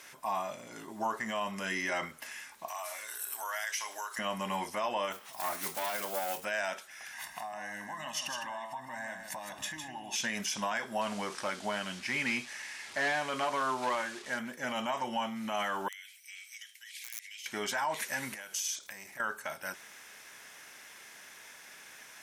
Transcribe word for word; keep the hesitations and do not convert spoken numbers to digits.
uh, working on the, um, uh, we're actually working on the novella, uh, Goodbye to All That. Uh, we're going to start off, we're going to have uh, two little scenes tonight, one with uh, Gwen and Jeannie, and another, uh, and, and another one, our uh, goes out and gets a haircut. That